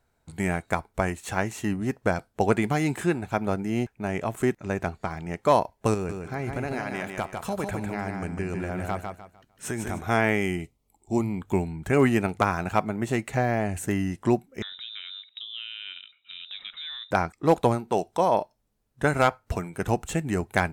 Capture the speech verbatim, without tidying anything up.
เนี่ยกลับไปใช้ชีวิตแบบปกติมากยิ่งขึ้นนะครับตอนนี้ในออฟฟิศอะไรต่างๆเนี่ยก็เปิดให้พนักงานเนี่ยกลับเข้าไปทำงานเหมือนเดิมแล้วนะครับซึ่งทำให้หุ้นกลุ่มเทคโนโลยีต่างๆนะครับมันไม่ใช่แค่ ซี Group จากโลกตะวันตกก็ได้รับผลกระทบเช่นเดียวกัน